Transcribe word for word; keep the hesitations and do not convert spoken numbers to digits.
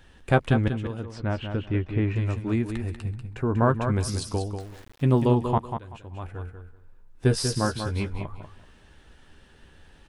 Captain Mitchell had snatched at the occasion of leave-taking to remark to Missus Gold, in a low confidential mutter, "This marks an epoch."